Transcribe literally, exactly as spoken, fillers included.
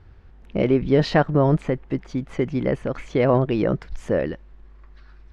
Elle est bien charmante, cette petite, se dit la sorcière en riant toute seule.